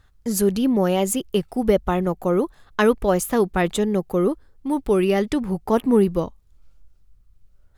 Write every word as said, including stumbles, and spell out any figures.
যদি মই আজি একো বেপাৰ নকৰোঁ আৰু পইচা উপাৰ্জন নকৰোঁ, মোৰ পৰিয়ালটো ভোকত মৰিব।